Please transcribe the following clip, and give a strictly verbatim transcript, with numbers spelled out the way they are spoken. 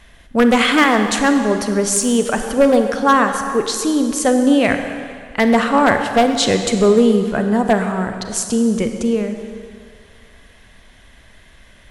when the hand trembled to receive a thrilling clasp which seemed so near, and the heart ventured to believe another heart esteemed it dear.